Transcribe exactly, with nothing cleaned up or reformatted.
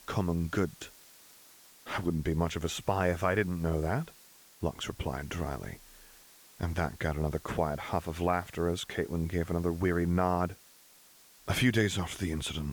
common good. I wouldn't be much of a spy if I didn't know that, Lux replied dryly. And that got another quiet huff of laughter as Caitlin gave another weary nod. A few days after the incident,